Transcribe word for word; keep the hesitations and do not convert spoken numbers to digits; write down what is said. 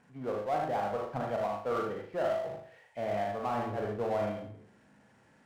do a rundown of what's coming up on Thursday's show and remind you how to join